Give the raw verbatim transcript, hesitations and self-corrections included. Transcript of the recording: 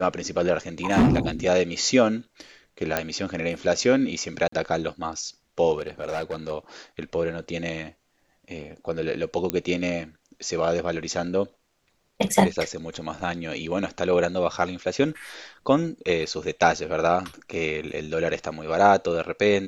problema principal de Argentina es la cantidad de emisión, que la emisión genera inflación y siempre ataca a los más pobres, ¿verdad? Cuando el pobre no tiene, eh, cuando lo lo poco que tiene se va desvalorizando, les Exacto. hace mucho más daño. Y bueno, está logrando bajar la inflación con eh, sus detalles, ¿verdad? Que el, el dólar está muy barato de repente.